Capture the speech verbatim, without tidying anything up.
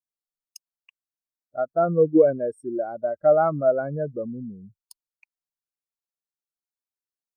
Tata nogo ene si le aɖaka la me la nye gbemumu.